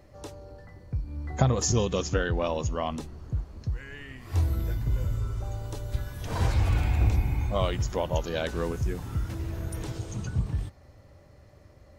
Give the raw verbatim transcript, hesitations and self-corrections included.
Kind of what Scylla does very well is run. Oh, you just brought all the aggro with you.